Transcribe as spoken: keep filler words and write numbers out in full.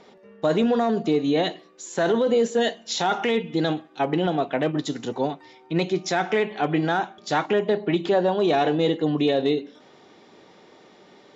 பதிமூணாம் தேதியை சர்வதேச சாக்லேட் தினம் அப்படின்னு நம்ம கடைபிடிச்சுக்கிட்டு இருக்கோம். இன்னைக்கு சாக்லேட் அப்படின்னா சாக்லேட்டை பிடிக்காதவங்க யாருமே இருக்க முடியாது.